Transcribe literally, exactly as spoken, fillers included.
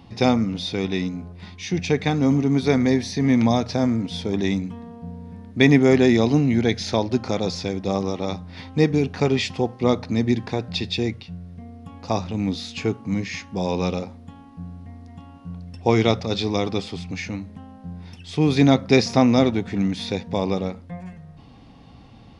Sitem söyleyin, şu çeken ömrümüze mevsimi matem söyleyin. Beni böyle yalın yürek saldı kara sevdalara, ne bir karış toprak ne birkaç çiçek, kahrımız çökmüş bağlara. Hoyrat acılarda susmuşum, suzinak destanlar dökülmüş sehpalara.